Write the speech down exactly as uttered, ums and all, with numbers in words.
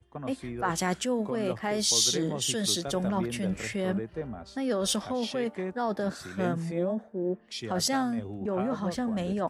哎，大家就会开始顺时钟绕圈圈，那有的时候会绕得很模糊，好像有又好像没有，